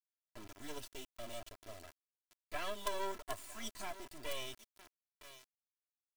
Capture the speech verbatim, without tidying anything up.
from the Real Estate Financial Planner. Download a free copy today